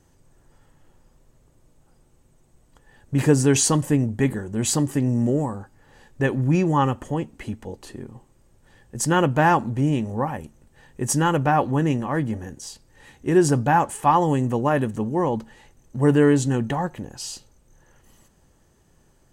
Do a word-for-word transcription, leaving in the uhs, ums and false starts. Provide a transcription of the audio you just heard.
Because there's something bigger, there's something more that we want to point people to. It's not about being right. It's not about winning arguments. It is about following the light of the world where there is no darkness.